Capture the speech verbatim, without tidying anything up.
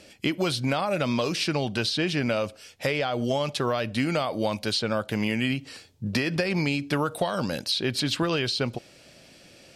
It was not an emotional decision of, hey, I want or I do not want this in our community. Did they meet the requirements? It's it's really as simple.